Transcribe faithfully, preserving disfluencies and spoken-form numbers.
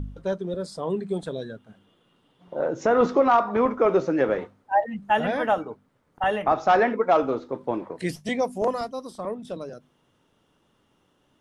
है तो मेरा साउंड क्यों चला जाता है? सर उसको ना आप म्यूट कर दो संजय भाई, साइलेंट साइलेंट पे डाल दो, साइलेंट आप साइलेंट पे डाल दो उसको, फोन को। किसी का फोन आता तो साउंड चला जाता।